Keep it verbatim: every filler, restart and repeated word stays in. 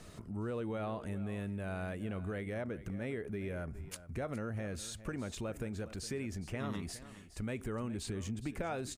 really well. And then, uh, you know, Greg Abbott, the mayor, the uh, governor, has pretty much left things up to cities and counties mm-hmm. to make their own decisions because